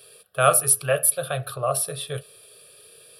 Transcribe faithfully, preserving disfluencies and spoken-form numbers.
Das ist letztlich ein klassischer